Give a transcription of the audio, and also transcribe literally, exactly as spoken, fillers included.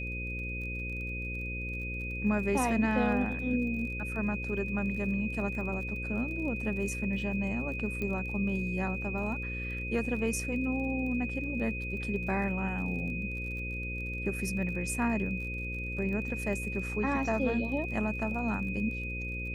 Uma vez Tá, foi na então na formatura de uma amiga minha que ela estava lá tocando, outra vez foi no Janela, que eu fui lá comer e ela estava lá, e outra vez foi no naquele lugar, aquele bar lá, o que eu fiz meu aniversário, foi outra festa que eu fui que Ah, sei, estava aham. ela estava lá, bem